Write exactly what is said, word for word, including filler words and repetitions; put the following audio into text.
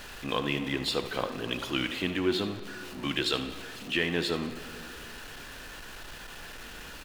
on the Indian subcontinent include Hinduism, Buddhism, Jainism,